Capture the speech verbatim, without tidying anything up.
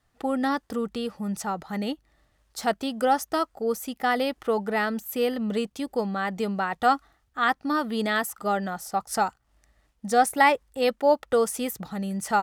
पूर्ण त्रुटि हुन्छ भने, क्षतिग्रस्त कोशिकाले प्रोग्राम सेल मृत्युको माध्यमबाट आत्मविनाश गर्न सक्छ, जसलाई एपोप्टोसिस भनिन्छ।